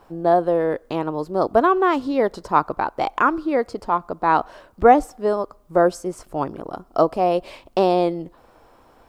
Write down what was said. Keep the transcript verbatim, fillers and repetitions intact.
another animal's milk. But I'm not here to talk about that. I'm here to talk about breast milk versus formula. Okay. And